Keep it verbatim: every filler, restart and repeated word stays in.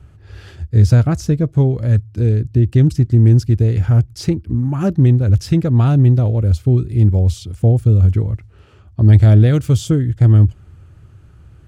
Så jeg er ret sikker på, at det gennemsnitlige menneske i dag har tænkt meget mindre, eller tænker meget mindre over deres fod, end vores forfædre har gjort. Og man kan lave et forsøg, kan man